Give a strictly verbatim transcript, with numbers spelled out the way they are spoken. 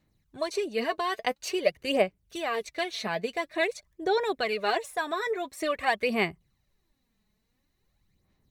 मुझे यह बात अच्छी लगती है कि आजकल शादी का खर्च दोनों परिवार समान रूप से उठाते हैं।